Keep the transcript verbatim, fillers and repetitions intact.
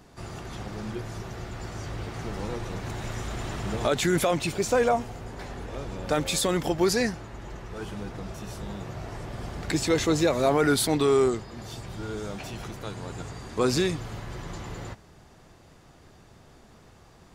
Ah, tu veux faire un petit freestyle là? Ouais, bah... T'as un petit son à nous proposer? Ouais, je vais mettre un petit son. Qu'est-ce que tu vas choisir? Regarde-moi le son de... Une petite, euh, un petit freestyle, on va dire. Vas-y.